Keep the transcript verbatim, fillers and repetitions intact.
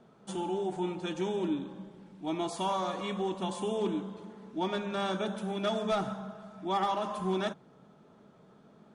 صروف تجول ومصائب تصول، ومن نابته نوبة وعرته نت